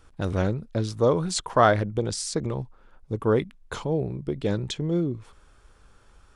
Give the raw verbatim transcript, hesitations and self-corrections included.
And then, as though his cry had been a signal, the great cone began to move.